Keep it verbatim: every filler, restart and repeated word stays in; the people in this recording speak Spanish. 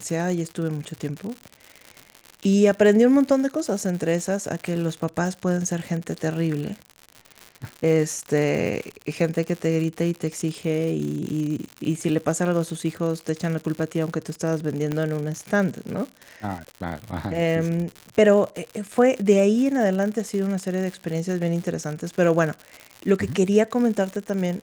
y estuve mucho tiempo. Y aprendí un montón de cosas, entre esas a que los papás pueden ser gente terrible. Este, gente que te grita y te exige y, y, y si le pasa algo a sus hijos te echan la culpa a ti aunque tú estabas vendiendo en un stand, ¿no? Ah, claro. Ajá, eh, sí, sí. Pero eh, fue de ahí en adelante ha sido una serie de experiencias bien interesantes. Pero bueno, lo que uh-huh. quería comentarte también